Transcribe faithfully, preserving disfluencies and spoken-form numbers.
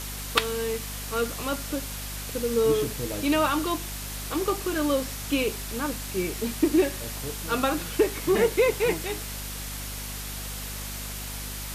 fun. I'm gonna put put a little. Put like you know what? I'm gonna I'm gonna put a little skit, not a skit. A I'm about to put a clip.